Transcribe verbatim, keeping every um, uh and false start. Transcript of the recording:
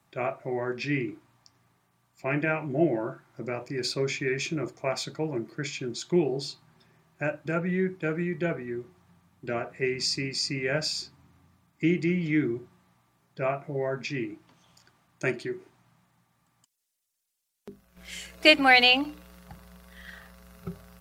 dot org. Find out more about the Association of Classical and Christian Schools at w w w dot a c c s e d u dot org. Thank you. Good morning.